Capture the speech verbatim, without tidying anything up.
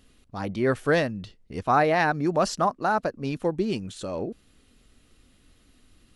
My dear friend, if I am, you must not laugh at me for being so.